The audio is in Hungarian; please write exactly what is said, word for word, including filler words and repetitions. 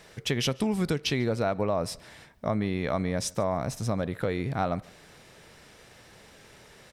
És a túlfűtöttség igazából az, ami, ami ezt, a, ezt az amerikai állam